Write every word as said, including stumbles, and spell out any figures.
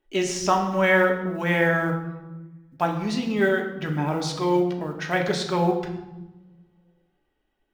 is somewhere where by using your dermatoscope or trichoscope